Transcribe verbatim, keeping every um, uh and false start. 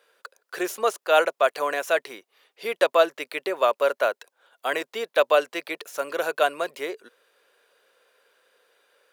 Christmas card पाठवण्यासाठी ही टपाल तिकिटे वापरतात आणि ती टपाल तिकीट संग्राहकांमध्ये